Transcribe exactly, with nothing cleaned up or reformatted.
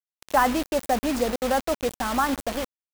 शादी के सभी जरूरतों के सामान सहित